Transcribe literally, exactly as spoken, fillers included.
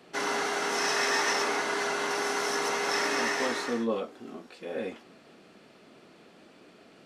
A closer look. Okay.